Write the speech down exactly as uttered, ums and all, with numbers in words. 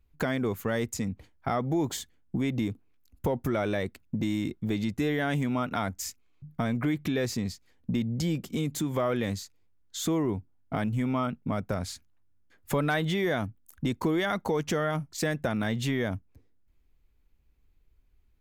kind of writing. Her books wey dey popular like The Vegetarian Human Acts and Greek Lessons dey dig into violence, sorrow and human matters. For Nigeria, the Korean Cultural Center Nigeria